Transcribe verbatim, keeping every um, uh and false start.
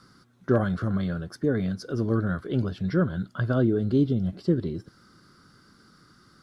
Drawing from my own experience as a learner of English and German, I value engaging activities